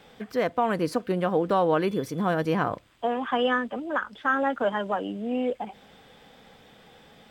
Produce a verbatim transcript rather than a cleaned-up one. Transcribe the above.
即係幫你哋縮短咗好多喎。呢條線開咗之後。誒係啊，咁南沙咧，佢係位於誒